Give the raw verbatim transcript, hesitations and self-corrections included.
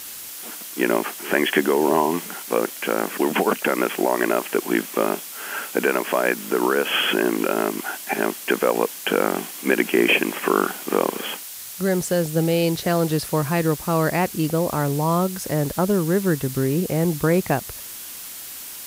you know, things could go wrong. But uh, we've worked on this long enough that we've uh, identified the risks and um, have developed uh, mitigation for those. Grimm says the main challenges for hydropower at Eagle are logs and other river debris and breakup.